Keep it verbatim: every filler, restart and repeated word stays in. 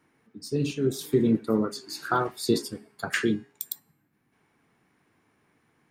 Incestuous feeling towards his half-sister Catherine.